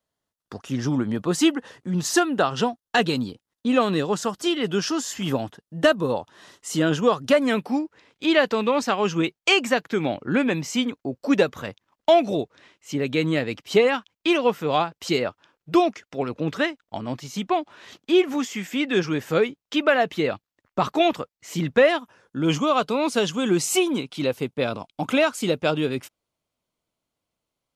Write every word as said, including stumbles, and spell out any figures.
Pour qu'il joue le mieux possible, une somme d'argent à gagner. Il en est ressorti les deux choses suivantes. D'abord, si un joueur gagne un coup, il a tendance à rejouer exactement le même signe au coup d'après. En gros, s'il a gagné avec Pierre, il refera Pierre. Donc, pour le contrer, en anticipant, il vous suffit de jouer feuille qui bat la pierre. Par contre, s'il perd, le joueur a tendance à jouer le signe qu'il a fait perdre. En clair, s'il a perdu avec